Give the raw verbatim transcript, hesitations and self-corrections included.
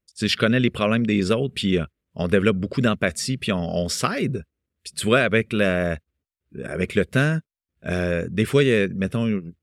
Tu sais, je connais les problèmes des autres, puis euh, on développe beaucoup d'empathie, puis on, on s'aide. Puis tu vois, avec, la, avec le temps, euh, des fois, il y a, mettons,